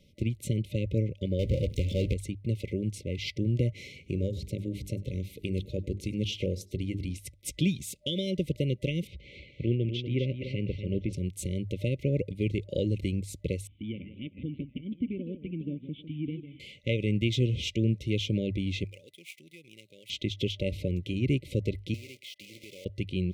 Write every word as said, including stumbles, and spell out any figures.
dreizehnten Februar am Abend ab der halben siebten für rund zwei Stunden im achtzehn fünfzehn Treff in der Kapuzinerstrasse dreiunddreissig zu Gleis. Anmelden für diesen Treff rund um die Stiere könnt ihr noch bis am zehnten Februar, würde allerdings pressieren. Eine kompetente Beratung in Sachen Stiere haben wir in dieser Stunde hier schon mal bei uns im Radiostudio. Mein Gast ist der Stefan Gehrig von der Gehrig Stierberatung in